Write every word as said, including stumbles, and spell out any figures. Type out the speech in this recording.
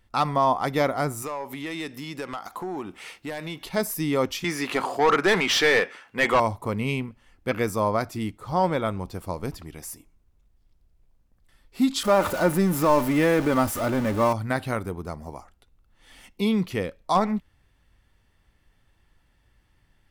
اما اگر از زاویه دید مأکول، یعنی کسی یا چیزی که خورده میشه، نگاه کنیم، به قضاوتی کاملا متفاوت میرسیم. هیچ وقت از این زاویه به مسئله نگاه نکرده بودم هاوارد. این که آن